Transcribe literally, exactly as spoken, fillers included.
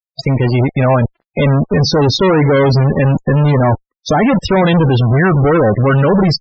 because you, you know, and, and, and so the story goes, and, and, and, you know, so I get thrown into this weird world where nobody's